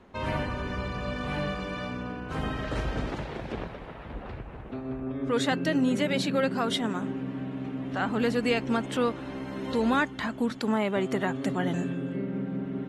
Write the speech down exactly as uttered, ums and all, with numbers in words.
প্রসাদটা নিজে বেশি করে খাও শ্যামা, তাহলে যদি একমাত্র তোমার ঠাকুর তোমায় এ বাড়িতে রাখতে পারেন।